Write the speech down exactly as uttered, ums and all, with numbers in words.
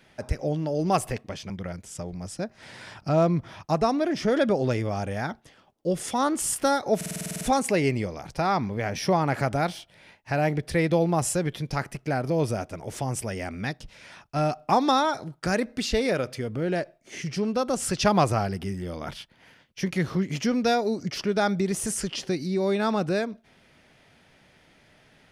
Onunla olmaz tek başına Durant'ın savunması. Um, adamların şöyle bir olayı var ya. Ofansta, ofansla yeniyorlar, tamam mı? Yani şu ana kadar herhangi bir trade olmazsa bütün taktiklerde o zaten. Ofansla yenmek. Ee, ama garip bir şey yaratıyor. Böyle hücumda da sıçamaz hale geliyorlar. Çünkü hücumda o üçlüden birisi sıçtı, iyi oynamadı.